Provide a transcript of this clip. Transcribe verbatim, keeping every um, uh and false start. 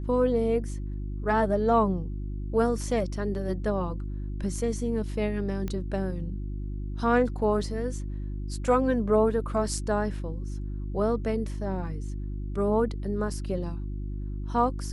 Forelegs rather long, well set under the dog, possessing a fair amount of bone. Hindquarters strong and broad across stifles, well bent thighs, broad and muscular. Hocks